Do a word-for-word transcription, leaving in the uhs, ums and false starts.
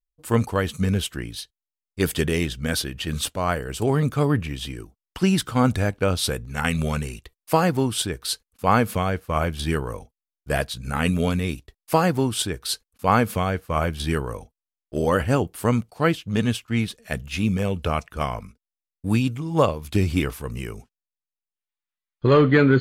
from Christ Ministries. If today's message inspires or encourages you, please contact us at nine one eight, five oh six, five five five zero. That's nine one eight, five oh six, five five five zero. Or help from Christ Ministries at gmail dot com. We'd love to hear from you. Hello again, this